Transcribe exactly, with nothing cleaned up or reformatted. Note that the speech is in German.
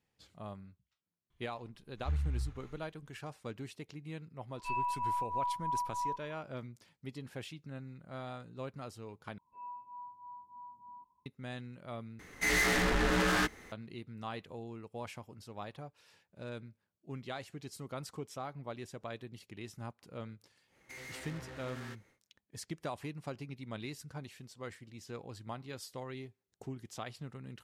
Ähm, ja, und äh, da habe ich mir eine super Überleitung geschafft, weil Durchdeklinieren, nochmal zurück zu Before Watchmen, das passiert da ja, ähm, mit den verschiedenen äh, Leuten, also kein Hitman, ähm, dann eben Night Owl, Rorschach und so weiter. Ähm, und ja, ich würde jetzt nur ganz kurz sagen, weil ihr es ja beide nicht gelesen habt, ähm, ich finde, ähm, es gibt da auf jeden Fall Dinge, die man lesen kann. Ich finde zum Beispiel diese Ozymandias-Story cool gezeichnet und interessant.